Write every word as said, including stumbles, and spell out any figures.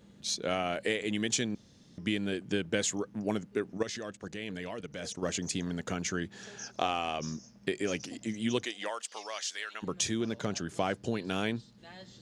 Uh, and you mentioned being the, the best, one of the rush yards per game. They are the best rushing team in the country. Um, it, like, if you look at yards per rush, they are number two in the country, five point nine.